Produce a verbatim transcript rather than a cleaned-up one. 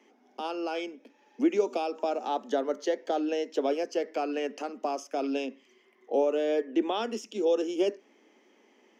Online video call पर आप जानवर चेक कर लें, चवाइयाँ चेक कर लें, थन पास कर लें। और डिमांड इसकी हो रही है